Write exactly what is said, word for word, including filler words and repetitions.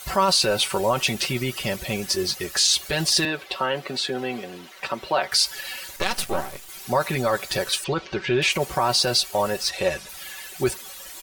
process for launching T V campaigns is expensive, time-consuming, and complex. That's why marketing architects flip the traditional process on its head. With